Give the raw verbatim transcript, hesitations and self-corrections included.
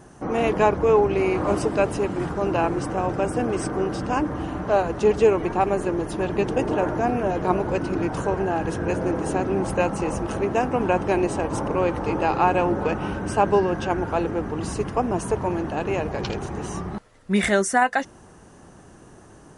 მე გარკვეული კონსულტაციები მქონდა ამის თაობაზე მის გუნდთან. ჯერჯერობით ამაზე მეც ვერ გეტყვით, რადგან გამოკვეთილი თხოვნა არის პრეზიდენტის ადმინისტრაციის მხრიდან, რომ რადგან ეს არის პროექტი და არა უკვე საბოლოოდ ჩამოყალიბებული სიტყვა, მასზე კომენტარი არ გაკეთდეს. მიხეილ სააკაშვილი